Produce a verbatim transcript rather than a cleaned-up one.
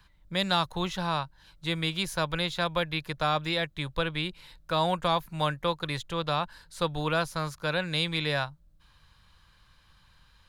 में नाखुश हा जे मिगी सभनें शा बड्डी कताबें दी हट्टी उप्पर बी "काउंट ऑफ मोंटे क्रिस्टो" दा सबूरा संस्करण नेईं मिलेआ।